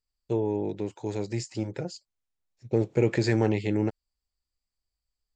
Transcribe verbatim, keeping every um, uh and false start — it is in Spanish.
o dos cosas distintas, entonces, pero que se manejen una.